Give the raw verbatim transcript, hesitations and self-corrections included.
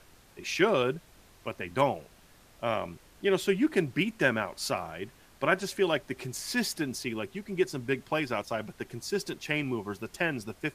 They should, but they don't. Um, you know, so you can beat them outside, but I just feel like the consistency, like you can get some big plays outside, but the consistent chain movers, the tens, the fifteens,